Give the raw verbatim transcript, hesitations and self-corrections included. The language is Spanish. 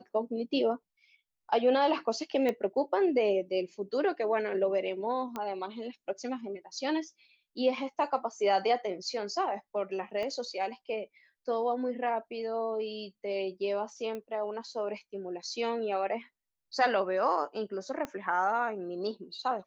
cognitiva. Hay una de las cosas que me preocupan de, del futuro, que bueno, lo veremos además en las próximas generaciones, y es esta capacidad de atención, ¿sabes? Por las redes sociales, que todo va muy rápido y te lleva siempre a una sobreestimulación, y ahora es, o sea, lo veo incluso reflejada en mí mismo, ¿sabes?